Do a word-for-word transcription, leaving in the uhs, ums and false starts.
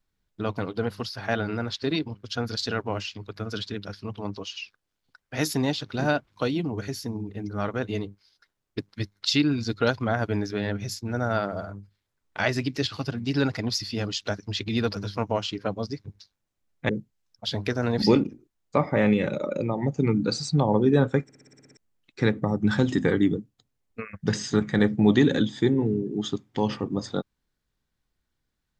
لو كان قدامي فرصه حالا ان انا اشتري، ما كنتش هنزل اشتري اربعة وعشرين، كنت هنزل اشتري ب ألفين وتمنتاشر. بحس ان هي شكلها قيم، وبحس ان ان العربيه يعني بت بتشيل ذكريات معاها بالنسبه لي. يعني بحس ان انا عايز اجيب دي عشان خاطر دي اللي انا كان نفسي فيها، مش بتاعت مش الجديده بتاعت ألفين واربعة وعشرين. فاهم قصدي؟ يعني عشان كده انا نفسي. بقول صح يعني. انا عامه الاساس ان العربيه دي انا فاكر كانت مع ابن خالتي تقريبا، مم. بس كانت موديل ألفين وستاشر مثلا.